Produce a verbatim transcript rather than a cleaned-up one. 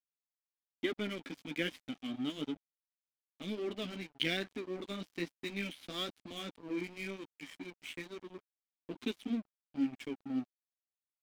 Ya ben o kısmı gerçekten anlamadım. Ama orada hani geldi oradan sesleniyor, saat maat oynuyor, düşüyor bir şeyler olur. O kısmı hani çok mantıklı.